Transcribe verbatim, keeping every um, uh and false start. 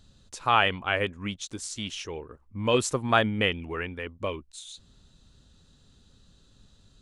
time I had reached the seashore, most of my men were in their boats.